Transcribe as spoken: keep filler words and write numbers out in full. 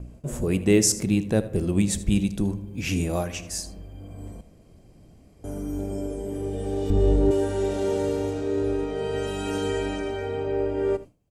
foi descrita pelo espírito Georges.